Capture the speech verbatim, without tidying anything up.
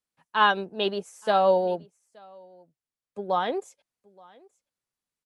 um, maybe so blunt